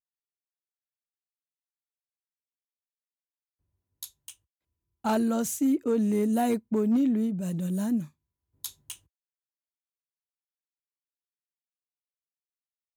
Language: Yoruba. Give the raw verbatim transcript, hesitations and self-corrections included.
A lọ sí olè Láìpò nílùú Ìbàdàn lánàá